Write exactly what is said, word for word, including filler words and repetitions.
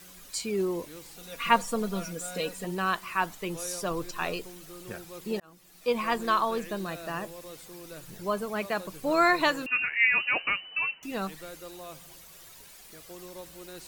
to have some of those mistakes and not have things so tight. Yeah. You know, it has not always been like that. It wasn't like that before. Hasn't, you know.